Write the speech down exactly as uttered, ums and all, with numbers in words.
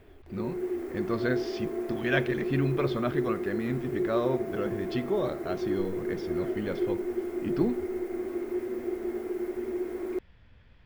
¿no? Entonces, si tuviera que elegir un personaje con el que me he identificado desde chico, ha, ha sido ese, ¿no? Phileas Fogg. ¿Y tú?